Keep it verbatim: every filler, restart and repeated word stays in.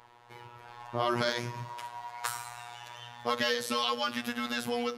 Alright. Okay, so I want you to do this one with